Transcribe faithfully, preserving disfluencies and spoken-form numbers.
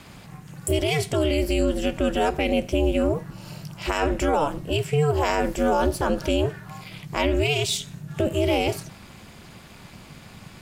Erase tool is used to rub anything you have drawn. If you have drawn something and wish to erase,